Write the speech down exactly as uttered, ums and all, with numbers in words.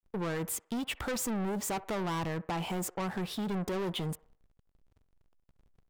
words, each person moves up the ladder by his or her heat and diligence.